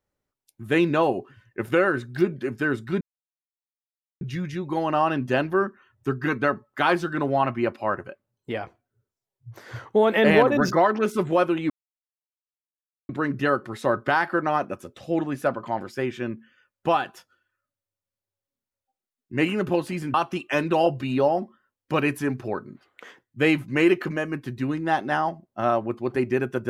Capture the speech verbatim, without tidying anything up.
They know if there's good if there's good juju going on in Denver, they're good. Their guys are going to want to be a part of it. Yeah. Well, and, and, and what regardless is... of whether you bring Derek Brassard back or not, that's a totally separate conversation. But making the postseason, not the end all be all, but it's important. They've made a commitment to doing that now uh, with what they did at the